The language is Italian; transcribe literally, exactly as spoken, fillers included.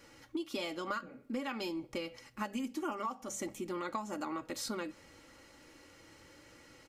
Mi chiedo, ma veramente, addirittura una volta ho sentito una cosa da una persona